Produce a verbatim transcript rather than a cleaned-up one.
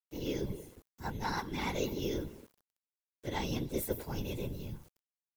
You. I'm not mad at you, but I am disappointed in you.